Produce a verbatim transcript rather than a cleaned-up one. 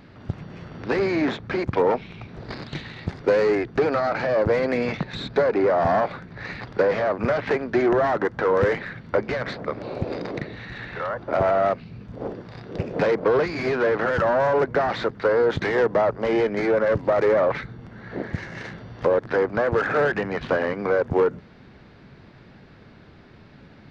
These people, they do not have any study of, they have nothing derogatory against them. Uh, they believe they've heard all the gossip there is to hear about me and you and everybody else, but they've never heard anything that would